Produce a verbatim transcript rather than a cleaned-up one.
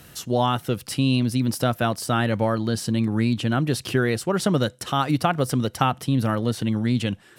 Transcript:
swath of teams, even stuff outside of our listening region. I'm just curious, what are some of the top, you talked about some of the top teams in our listening region.